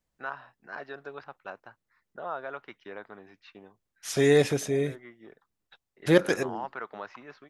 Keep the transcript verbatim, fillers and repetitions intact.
Nah, nah, yo no tengo esa plata. No, haga lo que quiera con ese chino. Sí, sí, Haga lo sí. que quiera. Y el otro, Fíjate, no, pero como así es suyo.